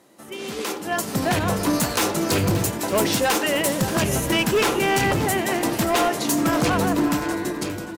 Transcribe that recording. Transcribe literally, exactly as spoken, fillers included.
تا شب خستگی